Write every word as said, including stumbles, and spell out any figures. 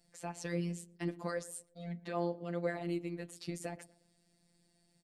accessories. And of course, you don't want to wear anything that's too sexy.